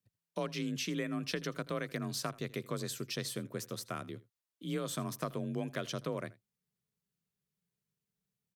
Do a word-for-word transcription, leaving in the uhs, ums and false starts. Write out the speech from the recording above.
Oggi in Cile non c'è giocatore che non sappia che cosa è successo in questo stadio. Io sono stato un buon calciatore.